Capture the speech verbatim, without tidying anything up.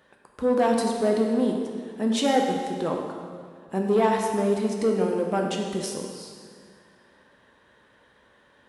pulled out his bread and meat, and shared with the dog, and the ass made his dinner on a bunch of thistles.